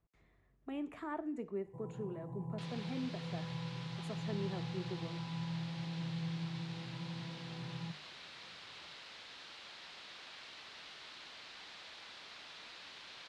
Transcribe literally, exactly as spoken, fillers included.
Mae ein car yn digwydd bod rhywle o gwmpas fan hyn bellach, os all hynny helpu gwbl.